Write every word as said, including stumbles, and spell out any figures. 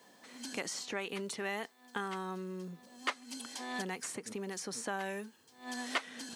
get straight into it um, the next sixty minutes or so.